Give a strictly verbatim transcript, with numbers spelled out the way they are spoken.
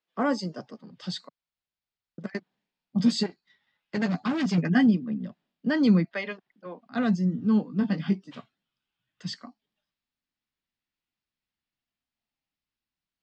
アラジンだったと思う、確か。だ私、え、だからアラジンが何人もいんの。何人もいっぱいいるんだけど、アラジンの中に入ってた。確か。